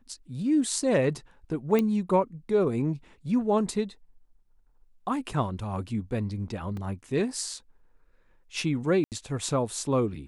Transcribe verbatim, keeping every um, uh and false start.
You said that when you got going, you wanted... I can't argue bending down like this. She raised herself slowly,